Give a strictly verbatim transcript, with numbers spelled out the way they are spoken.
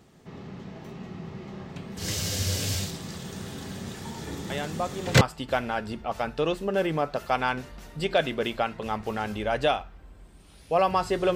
Lumayan bagi memastikan Najib akan terus menerima tekanan jika diberikan pengampunan di Raja. Walau masih belum